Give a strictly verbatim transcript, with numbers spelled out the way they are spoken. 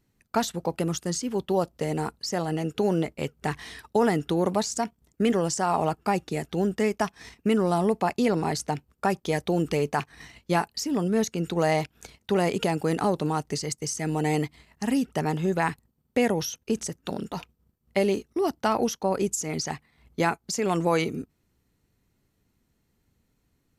kasvukokemusten sivutuotteena sellainen tunne, että olen turvassa, minulla saa olla kaikkia tunteita, minulla on lupa ilmaista kaikkia tunteita ja silloin myöskin tulee, tulee ikään kuin automaattisesti semmoinen riittävän hyvä perusitsetunto. Eli luottaa uskoa itseensä ja silloin voi